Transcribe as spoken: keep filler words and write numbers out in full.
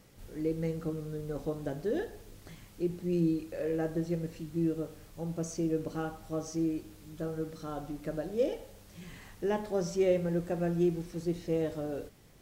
les mains comme une ronde à deux. Et puis la deuxième figure, on passait le bras croisé dans le bras du cavalier. La troisième, le cavalier vous faisait faire